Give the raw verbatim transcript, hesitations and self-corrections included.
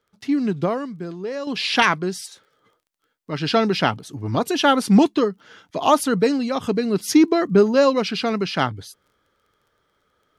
Tir nedarim belel Shabbos, Rosh Hashanah b'Shabbos. U'b'matzei Shabbos mutter v'aser bein liyacha bein letzibur belel Rosh Hashanah b'Shabbos.